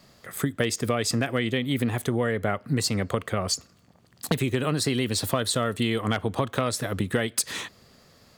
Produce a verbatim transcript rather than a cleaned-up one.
a fruit-based device, and that way you don't even have to worry about missing a podcast. If you could honestly leave us a five-star review on Apple Podcasts, that would be great.